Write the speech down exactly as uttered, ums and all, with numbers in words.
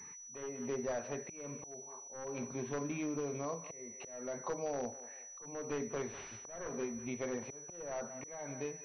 desde ya hace tiempo, o incluso libros, ¿no? Que, que hablan como, como de, pues, claro, de diferencias de edad grandes,